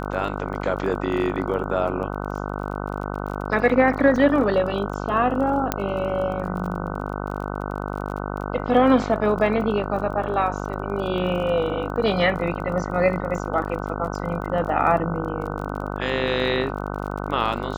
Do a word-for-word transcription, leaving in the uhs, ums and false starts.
tanto mi capita di, di guardarlo. Ma perché l'altro giorno volevo iniziarlo e... e però non sapevo bene di che cosa parlasse, quindi, quindi niente, vi chiedevo se magari tu avessi qualche informazione in più da darmi. Eh, ma non